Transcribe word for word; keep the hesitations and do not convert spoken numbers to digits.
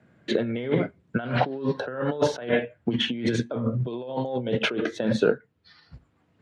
a new non-cooled thermal sight which uses a bolometric sensor.